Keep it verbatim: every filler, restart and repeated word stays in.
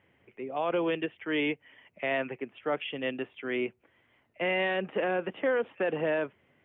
the auto industry and the construction industry. And uh, the tariffs that have